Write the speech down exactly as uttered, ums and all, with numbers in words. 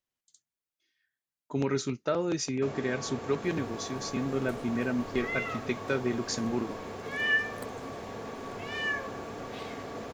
Como resultado decidió crear su propio negocio siendo la primera mujer arquitecta de Luxemburgo.